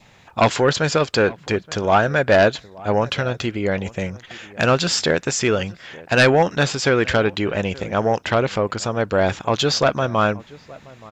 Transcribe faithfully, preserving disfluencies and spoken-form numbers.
I'll force myself to, to, to lie in my bed. I won't turn on T V or anything, and I'll just stare at the ceiling. And I won't necessarily try to do anything. I won't try to focus on my breath. I'll just let my mind